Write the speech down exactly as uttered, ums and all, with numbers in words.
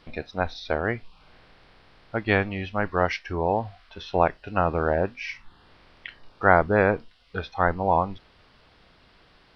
I think it's necessary. Again, use my brush tool to select another edge. Grab it, this time along